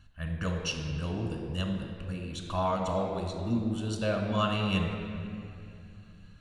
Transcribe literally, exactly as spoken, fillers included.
And don't you know that them that plays cards always loses their money and